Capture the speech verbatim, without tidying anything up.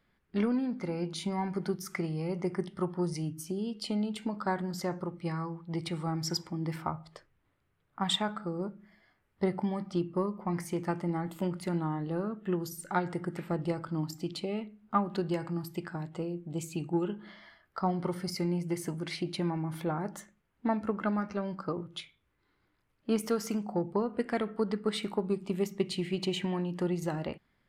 Luni întregi nu am putut scrie decât propoziții ce nici măcar nu se apropiau de ce voiam să spun de fapt. Așa că, precum o tipă cu anxietate înalt funcțională plus alte câteva diagnostice, autodiagnosticate, desigur, ca un profesionist desăvârșit ce m-am aflat, m-am programat la un coach. Este o sincopă pe care o pot depăși cu obiective specifice și monitorizare.